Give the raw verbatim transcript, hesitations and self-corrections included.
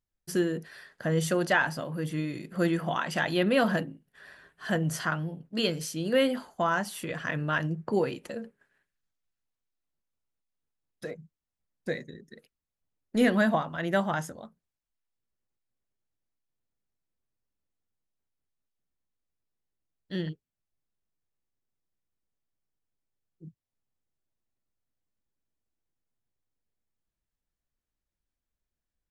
是可能休假的时候会去会去滑一下，也没有很很常练习，因为滑雪还蛮贵的。对对对对，你很会滑吗？你都滑什么？嗯，